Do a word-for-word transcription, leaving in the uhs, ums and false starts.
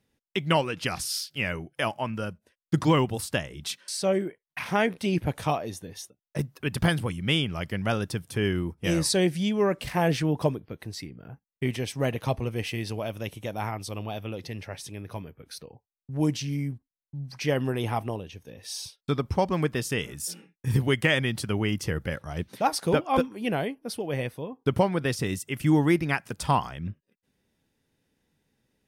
acknowledge us, you know, on the, the global stage. So how deep a cut is this? It, it depends what you mean, like in relative to... You know. So if you were a casual comic book consumer who just read a couple of issues or whatever they could get their hands on and whatever looked interesting in the comic book store, would you generally have knowledge of this? So the problem with this is, we're getting into the weeds here a bit, right? That's cool. The, the, um, you know, that's what we're here for. The problem with this is, if you were reading at the time,